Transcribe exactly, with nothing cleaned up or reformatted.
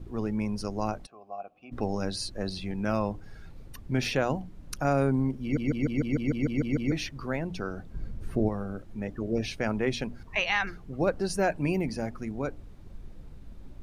really means a lot to a lot of people, as as you know. Michelle, um, you, you, you, you, you, you, you wish grantor for Make-A-Wish Foundation. I am. What does that mean exactly? What